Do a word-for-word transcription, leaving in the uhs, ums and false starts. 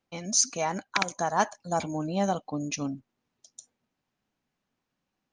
que han alterat l'harmonia del conjunt.